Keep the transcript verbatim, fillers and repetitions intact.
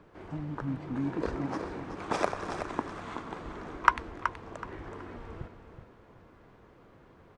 I'm going to leave it now.